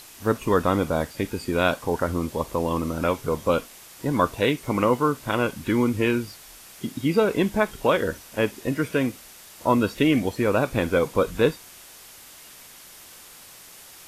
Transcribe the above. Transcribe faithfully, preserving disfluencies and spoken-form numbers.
rip to our Diamondbacks. Hate to see that. Cole Calhoun's left alone in that outfield. But, yeah, Marte coming over, kind of doing his... He, he's an impact player. It's interesting on this team. We'll see how that pans out. But this